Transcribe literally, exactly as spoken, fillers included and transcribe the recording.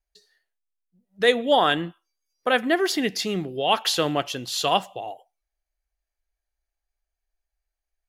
they won, but I've never seen a team walk so much in softball.